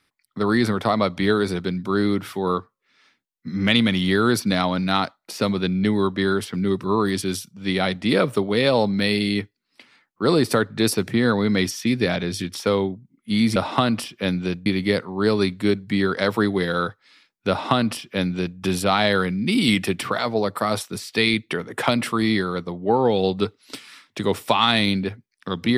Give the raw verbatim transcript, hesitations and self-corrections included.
the reason we're talking about beers that have been brewed for many, many years now and not some of the newer beers from newer breweries is the idea of the whale may really start to disappear. And we may see that as it's so easy to hunt and the to get really good beer everywhere. The hunt and the desire and need to travel across the state or the country or the world to go find a beer